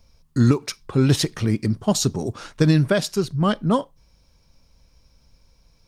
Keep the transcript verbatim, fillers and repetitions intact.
looked politically impossible, then investors might not